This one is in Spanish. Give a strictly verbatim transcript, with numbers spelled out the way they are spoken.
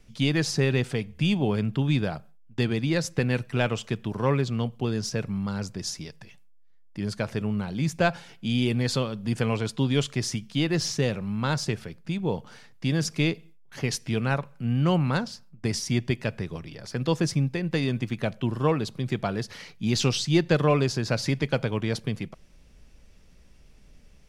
quieres ser efectivo en tu vida, deberías tener claros que tus roles no pueden ser más de siete. Tienes que hacer una lista y en eso dicen los estudios que si quieres ser más efectivo, tienes que gestionar no más de siete categorías. Entonces intenta identificar tus roles principales y esos siete roles, esas siete categorías principales